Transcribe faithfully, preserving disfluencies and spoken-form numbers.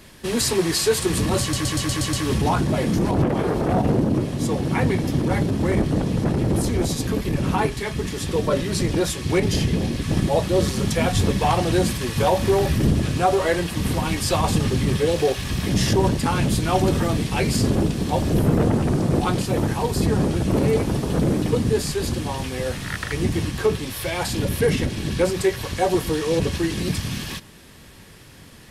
use some of these systems unless you're blocked by a drum, by a wall. So I'm in direct wind. You can see this is cooking at high temperature still by using this windshield. All it does is attach to the bottom of this to the Velcro. Another item from Flying Saucer will be available in short time. So now whether on the ice, out alongside your house here in the day, you put this system on there and you can be cooking fast and efficient. It doesn't take forever for your oil to preheat.